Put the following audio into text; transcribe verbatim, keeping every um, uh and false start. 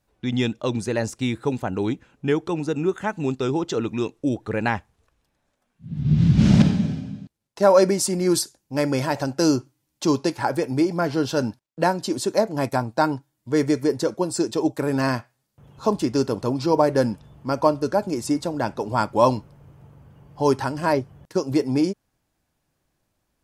Tuy nhiên, ông Zelensky không phản đối nếu công dân nước khác muốn tới hỗ trợ lực lượng Ukraine. Theo a bê xê News, ngày mười hai tháng tư, Chủ tịch Hạ viện Mỹ Mike Johnson đang chịu sức ép ngày càng tăng về việc viện trợ quân sự cho Ukraine, không chỉ từ Tổng thống Joe Biden mà còn từ các nghị sĩ trong Đảng Cộng hòa của ông. Hồi tháng hai, Thượng viện Mỹ